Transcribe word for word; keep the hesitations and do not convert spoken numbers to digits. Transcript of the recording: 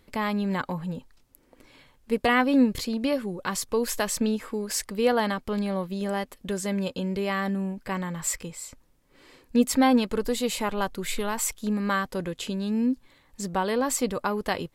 tkáním na ohni. Vyprávění příběhů a spousta smíchů skvěle naplnilo výlet do země indiánů Kananaskis. Nicméně, protože Šarla tušila, s kým má to dočinění, zbalila si do auta i